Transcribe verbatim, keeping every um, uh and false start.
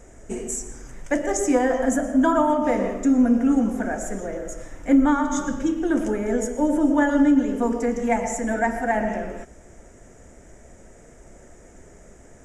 But this year has not all been doom and gloom for us in Wales. In March, the people of Wales overwhelmingly voted yes in a referendum